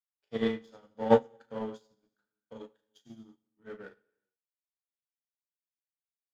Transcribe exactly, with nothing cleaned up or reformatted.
caves on both coasts of the Cook two River.